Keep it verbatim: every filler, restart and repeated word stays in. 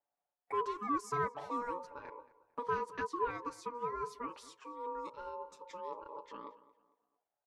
We do not serve healing time, because as you know, the stimulus were extremely added to dream imagery.